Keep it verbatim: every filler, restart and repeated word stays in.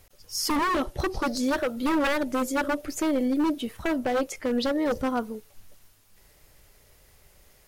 Selon leur propre dire, BioWare désire repousser les limites du Frostbite comme jamais auparavant.